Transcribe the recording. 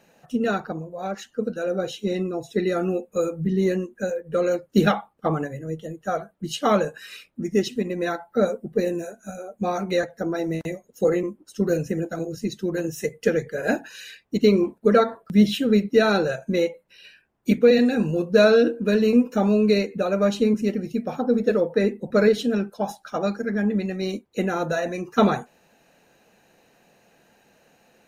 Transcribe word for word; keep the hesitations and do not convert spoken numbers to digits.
තිනාකම වාර්ෂිකව දළ වශයෙන් ඔස්ට්‍රේලියානු billion dollar තිහක් පමණ වෙනවා. ඒ කියන්නේ ඉතාල විශාල විදේශ විනිමයක් උපයන මාර්ගයක් තමයි මේ ෆොරින් ස්ටුඩන්ට්ස් එහෙම නැත්නම් ඕවර්සීස් ස්ටුඩන්ට් සෙක්ටර් එක. ඉතින් ගොඩක් විශ්වවිද්‍යාල මේ ඉපයන මුදල් වලින් තමුන්ගේ දළ වශයෙන් සියයට විසිපහක විතර ඔපරේෂනල් කොස්ට් කවර් කරගන්නේ මෙන්න මේ එන ආදායමෙන් තමයි.